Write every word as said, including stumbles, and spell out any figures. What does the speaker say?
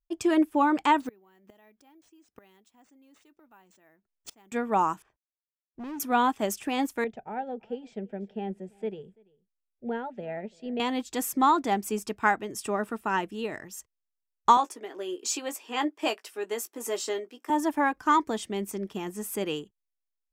I'd like to inform everyone that our Dempsey's branch has a new supervisor, Sandra Roth. Miz Roth has transferred to our location from Kansas City. While there, she managed a small Dempsey's department store for five years. Ultimately, she was handpicked for this position because of her accomplishments in Kansas City.